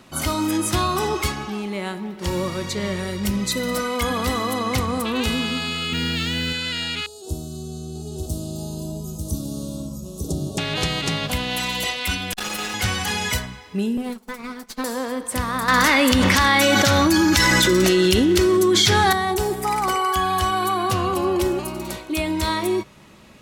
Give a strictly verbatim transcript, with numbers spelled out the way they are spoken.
匆匆你俩多珍重。明月火车在开动，祝你一路顺风。